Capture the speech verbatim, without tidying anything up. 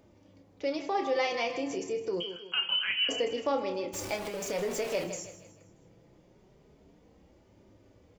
twenty-fourth July nineteen sixty-two. thirty-four minutes and twenty-seven seconds.